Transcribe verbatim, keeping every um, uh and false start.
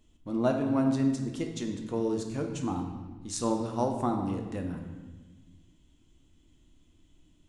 When Levin went into the kitchen to call his coachman, he saw the whole family at dinner.